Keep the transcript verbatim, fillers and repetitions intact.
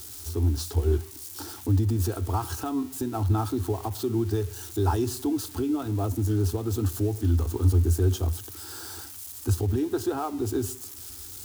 zumindest toll. Und die, die sie erbracht haben, sind auch nach wie vor absolute Leistungsbringer, im wahrsten Sinne des Wortes, und Vorbilder für unsere Gesellschaft. Das Problem, das wir haben, das ist,